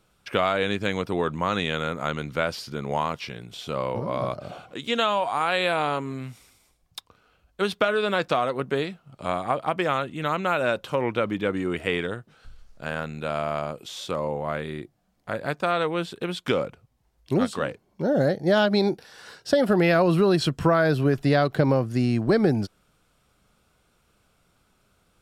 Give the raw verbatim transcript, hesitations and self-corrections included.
Sky, anything with the word money in it, I'm invested in watching. So, uh, you know, I um, it was better than I thought it would be. Uh, I'll, I'll be honest. You know, I'm not a total W W E hater, and uh, so I, I I thought it was it was good, it was, not great. All right, yeah. I mean, same for me. I was really surprised with the outcome of the women's